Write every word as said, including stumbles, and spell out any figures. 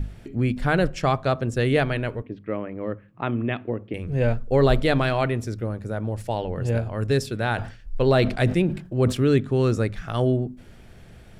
We kind of chalk up and say, yeah, my network is growing, or I'm networking, yeah, or like, yeah, my audience is growing because I have more followers yeah. now, or this or that. But like, I think what's really cool is like how